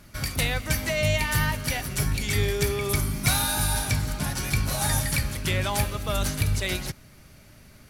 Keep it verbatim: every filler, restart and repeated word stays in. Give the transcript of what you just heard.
Every day I get in the queue to get on the bus that takes